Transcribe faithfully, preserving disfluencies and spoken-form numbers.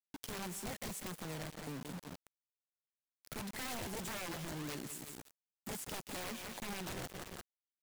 kendisine esnaf olarak öldürdü. Çocuklar yazıcı oğlu hamilesi. Disketler, konuları,